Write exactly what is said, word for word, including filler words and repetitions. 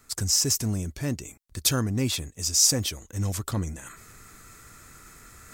is consistently impending, determination is essential in overcoming them.